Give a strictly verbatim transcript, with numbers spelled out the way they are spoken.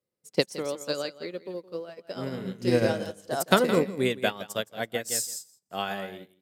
tips are also like readable or like um, mm. do yeah. other stuff. It's kind too. of a weird balance. Like I guess I